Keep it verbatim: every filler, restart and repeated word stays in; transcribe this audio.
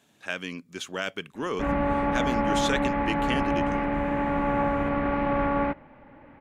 having this rapid growth, having your second big candidate who